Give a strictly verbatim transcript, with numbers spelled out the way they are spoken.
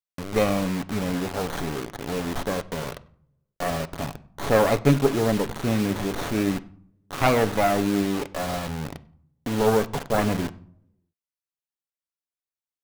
then, you know, your whole series, where you start there. Uh, so I think what you'll end up seeing is you'll see higher value, um, lower quantity